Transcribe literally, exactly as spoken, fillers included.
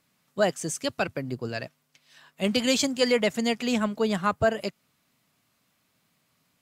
वो एक्सिस के परपेंडिकुलर है। इंटीग्रेशन के लिए डेफिनेटली हमको यहाँ पर एक